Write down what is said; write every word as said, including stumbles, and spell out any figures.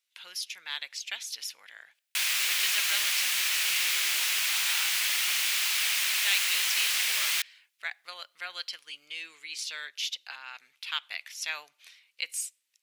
post-traumatic stress disorder, which is a relatively new uh, diagnosis or re- rel- relatively new researched um, topic. So it's